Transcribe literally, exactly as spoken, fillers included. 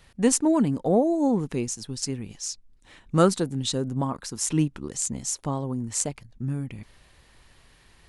This morning all the faces were serious. Most of them showed the marks of sleeplessness following the second murder.